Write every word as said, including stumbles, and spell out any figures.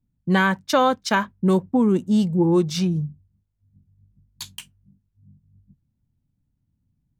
na-acha ọcha n'okpuru igwe ojii.